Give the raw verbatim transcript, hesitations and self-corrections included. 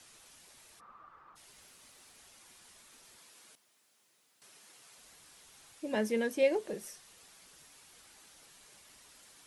Y más si uno es ciego, pues